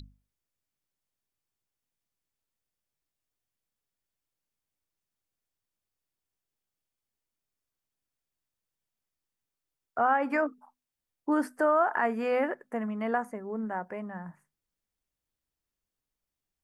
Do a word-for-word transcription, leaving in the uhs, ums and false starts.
Ay, yo justo ayer terminé la segunda apenas.